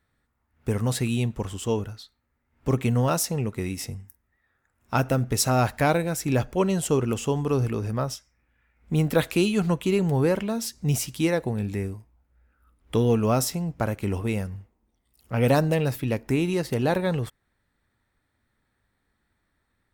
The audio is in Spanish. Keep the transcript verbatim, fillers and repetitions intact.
Pero no se guíen por sus obras, porque no hacen lo que dicen. Atan pesadas cargas y las ponen sobre los hombros de los demás, mientras que ellos no quieren moverlas ni siquiera con el dedo. Todo lo hacen para que los vean. Agrandan las filacterias y alargan los